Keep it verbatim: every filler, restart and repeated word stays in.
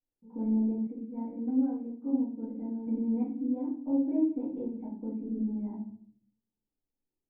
Con la electricidad renovable como portadora de energía ofrece esta posibilidad.